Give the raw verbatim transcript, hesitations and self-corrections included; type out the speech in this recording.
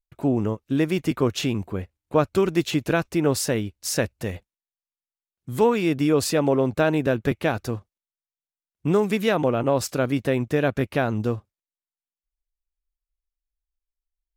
uno Levitico cinque, quattordici sei, sette. Voi ed io siamo lontani dal peccato? Non viviamo la nostra vita intera peccando?